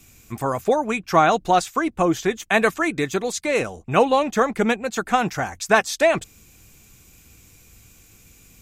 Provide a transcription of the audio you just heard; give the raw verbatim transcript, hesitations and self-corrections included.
For a four-week trial plus free postage and a free digital scale. No long-term commitments or contracts. That's Stamps.